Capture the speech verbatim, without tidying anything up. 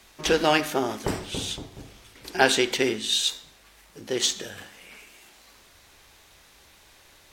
to thy fathers, as it is this day.